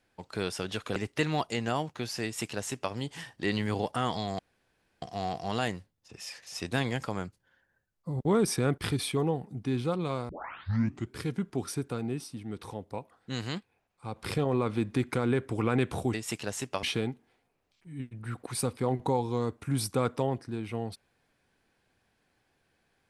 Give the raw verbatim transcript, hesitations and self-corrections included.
Donc euh, ça veut dire qu'elle est tellement énorme que c'est c'est classé parmi les numéros un en, en, en line. C'est c'est dingue hein, quand même. Ouais, c'est impressionnant. Déjà, là, que prévu pour cette année, si je me trompe pas. Mhm. Après, on l'avait décalé pour l'année Et c'est classé par... prochaine. Et du coup, ça fait encore euh, plus d'attente. Les gens